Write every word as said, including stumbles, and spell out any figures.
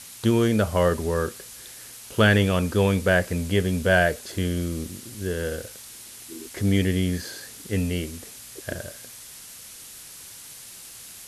doing the hard work, planning on going back and giving back to the communities in need. Uh,